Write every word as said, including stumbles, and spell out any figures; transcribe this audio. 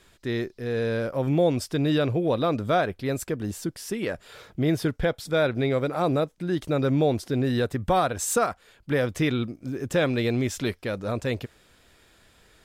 det, eh, av monsternian Haaland verkligen ska bli succé. Minns hur Peps värvning av en annat liknande monsternia till Barca blev till tämligen misslyckad. Han tänker